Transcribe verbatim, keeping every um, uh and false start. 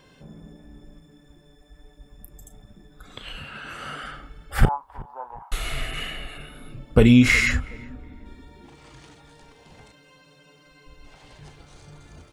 Париж.